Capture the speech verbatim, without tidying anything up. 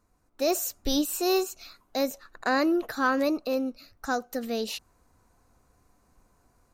This species is uncommon in cultivation.